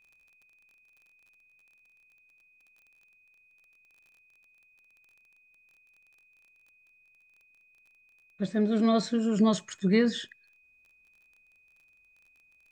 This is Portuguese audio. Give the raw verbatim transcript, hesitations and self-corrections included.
Depois temos os nossos, os nossos portugueses.